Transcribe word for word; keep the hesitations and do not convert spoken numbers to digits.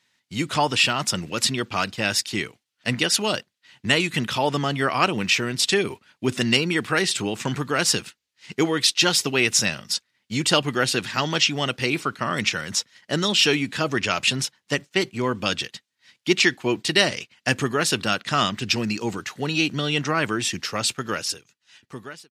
You call the shots on what's in your podcast queue. And guess what? Now you can call them on your auto insurance too with the Name Your Price tool from Progressive. It works just the way it sounds. You tell Progressive how much you want to pay for car insurance, and they'll show you coverage options that fit your budget. Get your quote today at Progressive dot com to join the over twenty-eight million drivers who trust Progressive. Progressive.